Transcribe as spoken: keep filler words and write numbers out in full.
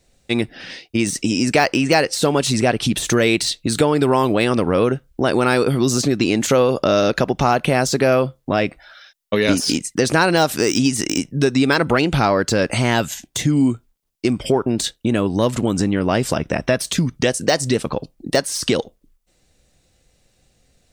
He's he's got he's got it so much he's got to keep straight. He's going the wrong way on the road. Like when I was listening to the intro uh, a couple podcasts ago, like oh yes, he, he's, there's not enough. He's the the amount of brain power to have two important, you know, loved ones in your life like that. That's too. That's that's difficult. That's skill.